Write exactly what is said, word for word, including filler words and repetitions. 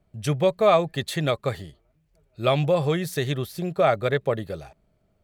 ଯୁବକ ଆଉ କିଛି ନ କହି, ଲମ୍ବ ହୋଇ ସେହି ଋଷିଙ୍କ ଆଗରେ ପଡ଼ିଗଲା ।